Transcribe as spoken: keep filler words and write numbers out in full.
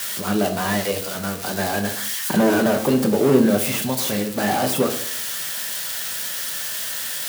معلق معايا. انا انا انا انا انا كنت بقول ان مفيش ماتش هيبقى اسوأ